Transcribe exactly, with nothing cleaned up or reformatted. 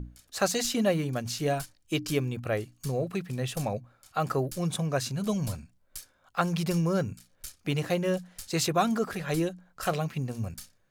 सासे सिनायै मानसिया ए.टि.एम.निफ्राय न'आव फैफिन्नाय समाव आंखौ उनसंगासिनो दंमोन। आं गिदोंमोन, बेनिखायनो जेसेबां गोख्रै हायो खारलांफिनदोंमोन।